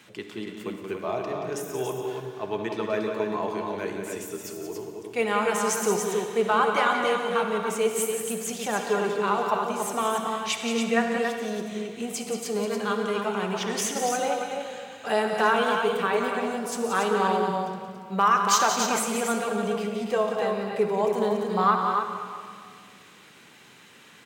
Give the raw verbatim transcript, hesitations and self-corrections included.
getrieben von Privatinvestoren, aber mittlerweile kommen auch immer mehr Instis dazu, oder? Genau, das ist so. Private Anleger haben wir bis jetzt, es gibt sicher natürlich auch, aber dieses Mal spielen wirklich die institutionellen Anleger eine Schlüsselrolle, äh, da ihre Beteiligungen zu einer marktstabilisierenden und liquider äh, gewordenen Markt